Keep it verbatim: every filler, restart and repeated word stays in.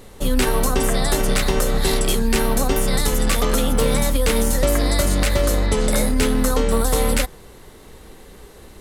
You know I'm tempted, you know I'm tempted. Let me give you this attention. And you know, boy, I got